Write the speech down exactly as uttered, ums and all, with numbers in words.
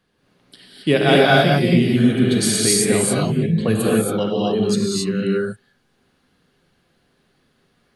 Yeah, I, I think even if you just stay down in place at a level that was severe